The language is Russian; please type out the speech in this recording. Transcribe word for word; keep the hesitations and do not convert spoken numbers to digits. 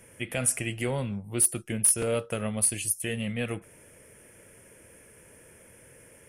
Африканский регион выступил инициатором осуществления мер